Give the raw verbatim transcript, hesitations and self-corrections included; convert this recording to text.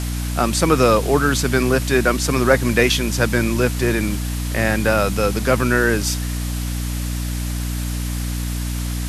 Um, some of the orders have been lifted. Um, some of the recommendations have been lifted, and and uh, the the governor is